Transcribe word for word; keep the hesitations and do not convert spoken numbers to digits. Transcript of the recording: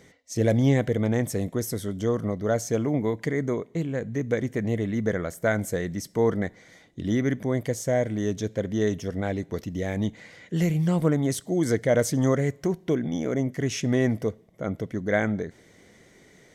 Se la mia permanenza in questo soggiorno durasse a lungo, credo ella debba ritenere libera la stanza e disporne. I libri può incassarli e gettar via i giornali quotidiani. Le rinnovo le mie scuse, cara signora, è tutto il mio rincrescimento, tanto più grande.